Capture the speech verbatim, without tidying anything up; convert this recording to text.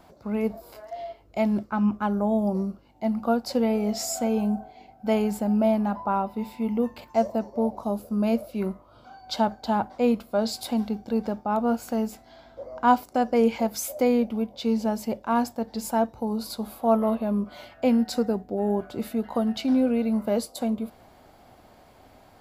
breathe and I'm alone. And God today is saying there is a man above. If you look at the book of Matthew chapter eight verse twenty-three, the Bible says, after they have stayed with Jesus, he asked the disciples to follow him into the boat. If you continue reading verse twenty,